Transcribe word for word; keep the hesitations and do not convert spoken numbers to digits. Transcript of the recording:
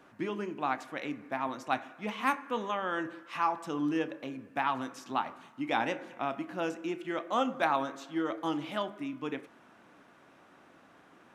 Building blocks for a balanced life. You have to learn how to live a balanced life. You got it? Uh, because if you're unbalanced, you're unhealthy. But if